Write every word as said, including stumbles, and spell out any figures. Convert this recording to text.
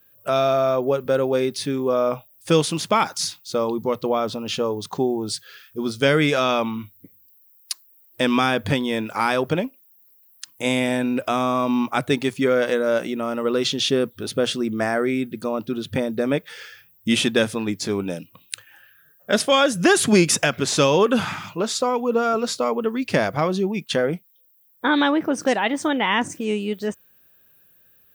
uh, what better way to uh, fill some spots? So we brought the wives on the show. It was cool. It was, it was very, um, in my opinion, eye-opening. And um, I think if you're in a, you know, in a relationship, especially married, going through this pandemic, you should definitely tune in. As far as this week's episode, let's start with uh, let's start with a recap. How was your week, Cherry? Um, my week was good. I just wanted to ask you. You just